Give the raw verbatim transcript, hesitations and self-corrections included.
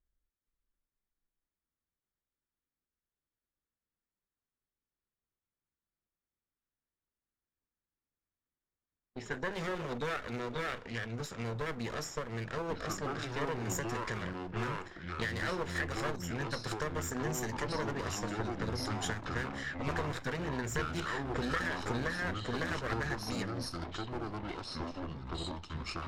صدقني هو الموضوع الموضوع يعني بص الموضوع بيأثر من اول اصلا اختيار اللينسات للكاميرا، تمام؟ يعني اول حاجه خالص ان انت بتختار بس اللينس للكاميرا ده بيأثر في تجربه المشاهده، فاهم؟ هما كانوا مختارين اللينسات دي كلها كلها كلها بعدها كبير.